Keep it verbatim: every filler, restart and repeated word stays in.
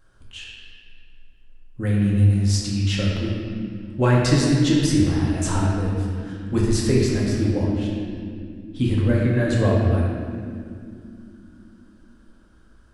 Reining in his steed sharply, why, 'tis the gypsy lad as I live, with his face nicely washed. He had recognized Robin by